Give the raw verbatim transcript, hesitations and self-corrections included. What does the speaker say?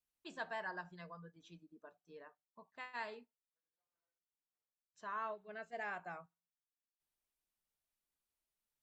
Fammi sapere alla fine quando decidi di partire, ok? Ciao, buona serata.